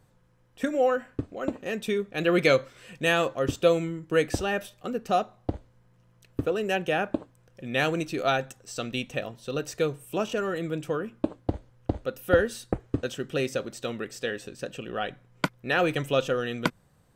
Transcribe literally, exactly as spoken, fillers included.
Two more. One and two. And there we go. Now our stone brick slabs on the top. Filling that gap. And now we need to add some detail. So let's go flush out our inventory. But first, let's replace that with stone brick stairs. So it's actually right. Now we can flush our inventory.